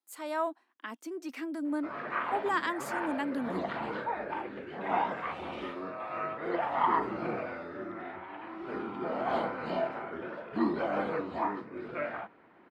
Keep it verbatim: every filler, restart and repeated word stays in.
सायाव आथिं दिखांदोंमोन, अब्ला आं सोमोनांदोंमोन।